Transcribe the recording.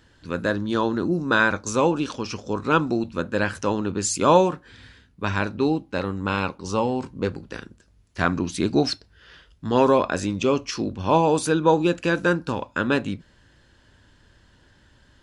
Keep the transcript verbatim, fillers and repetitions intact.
و در میان او مرغزاری خوش و خرم بود و درختان بسیار و هر دو در آن مرغزار ببودند. طمروسیه گفت ما را از اینجا چوب ها حاصل باید کردن تا عمدی